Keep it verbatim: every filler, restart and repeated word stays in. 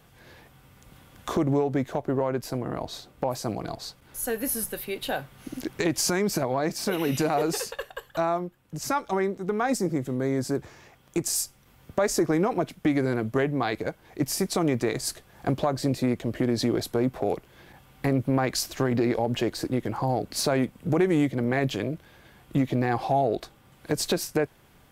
could well be copyrighted somewhere else by someone else. So this is the future? It seems that way. It certainly does. um, some, I mean, the amazing thing for me is that it's basically not much bigger than a bread maker. It sits on your desk and plugs into your computer's U S B port and makes three D objects that you can hold. So whatever you can imagine, you can now hold. It's just that